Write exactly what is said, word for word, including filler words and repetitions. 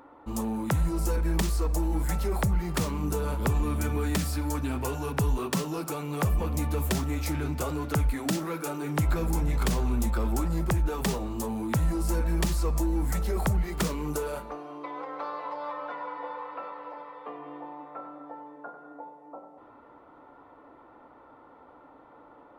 Ну ее заберу с собой, ветер хулиган, да. В голове моей сегодня бала-бала-балаган. А в магнитофоне челентано треки ураганы. Никого не крал, никого не предавал. Но ее заберу с собой, ветер хулиган, да.